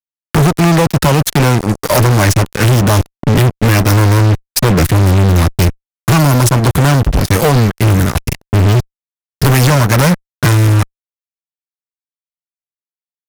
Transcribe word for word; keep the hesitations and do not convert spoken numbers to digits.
Profeten under åttiotalet skulle Adam Weishaupt rida ihop med en annan snubbe från Illuminati. Han har en massa dokument på sig om Illuminati. Mm. De är jagade.